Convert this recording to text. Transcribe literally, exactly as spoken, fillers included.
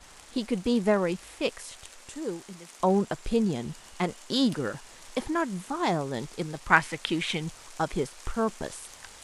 He could be very fixed, too, in his own opinion, and eager, if not violent, in the prosecution of his purpose.